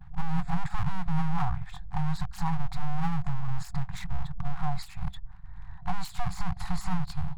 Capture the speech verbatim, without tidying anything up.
When the thoughtful evening arrived, I was examined in no other establishment upon High Street, and the street-side facility